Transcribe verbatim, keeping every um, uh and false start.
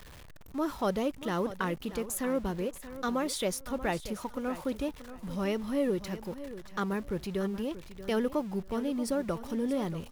মই সদায় ক্লাউড আৰ্কিটেকচাৰৰ বাবে আমাৰ শ্ৰেষ্ঠ প্ৰাৰ্থীসকলৰ সৈতে ভয়ে ভয়ে ৰৈ থাকোঁ। আমাৰ প্ৰতিদ্বন্দ্বীয়ে তেওঁলোকক গোপনে নিজৰ দখললৈ আনে।